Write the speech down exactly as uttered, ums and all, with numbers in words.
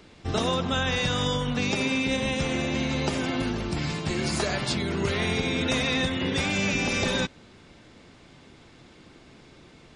Lord, my only aim is that you reign in